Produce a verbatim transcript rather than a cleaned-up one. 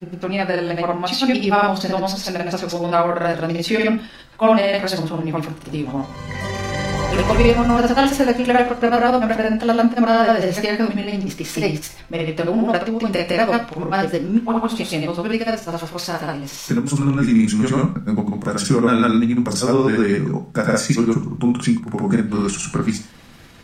sintonía de la información y vamos entonces en esta segunda hora de transmisión con el resumen informativo. El gobierno estatal se declara preparado para enfrentar la temporada de sequía dos mil veintiséis mediante un operativo integrado por más de mil cuatrocientas brigadas de las fuerzas aéreas. Tenemos una disminución en comparación al año pasado de casi ocho punto cinco por ciento de su superficie.